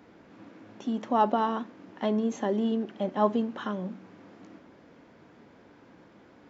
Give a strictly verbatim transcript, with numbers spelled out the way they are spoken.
Tee Tua Ba Aini Salim and Alvin Pang